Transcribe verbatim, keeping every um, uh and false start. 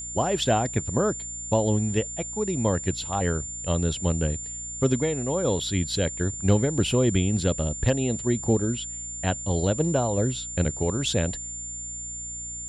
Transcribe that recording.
Livestock at the Merc following the equity markets higher on this Monday. For the grain and oil seed sector, November soybeans up a penny and three quarters at eleven dollars and a quarter cent.